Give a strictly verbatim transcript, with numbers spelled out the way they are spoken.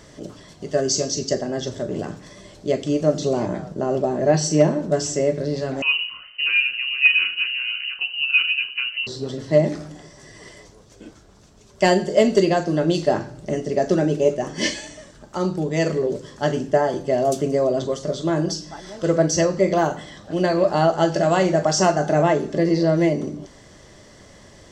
i tradicions sitgetanes Jofre Vilà. I aquí doncs, l'Alba Gràcia va ser precisament Josefé, que hem trigat una mica, hem trigat una miqueta en poder-lo editar i que el tingueu a les vostres mans, però penseu que, clar, el treball de passar de treball precisament